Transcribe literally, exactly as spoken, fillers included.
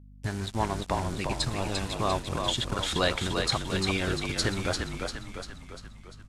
And there's one on the bottom of the guitar there as well, but it's just got a flake in the top of the near of the timber.